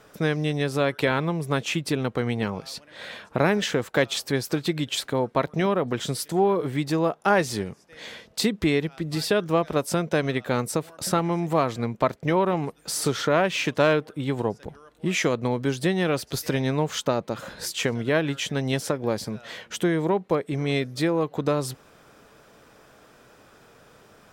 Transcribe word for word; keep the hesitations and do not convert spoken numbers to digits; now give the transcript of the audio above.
Мнение за океаном значительно поменялось. Раньше в качестве стратегического партнера большинство видело Азию. Теперь пятьдесят два процента американцев самым важным партнером США считают Европу. Еще одно убеждение распространено в Штатах, с чем я лично не согласен, что Европа имеет дело куда с